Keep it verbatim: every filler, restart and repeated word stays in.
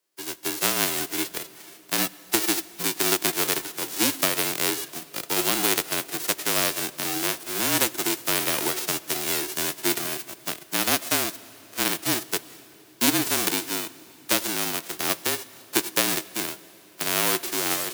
Somebody who doesn't know much about this could spend, you know, an hour or two hours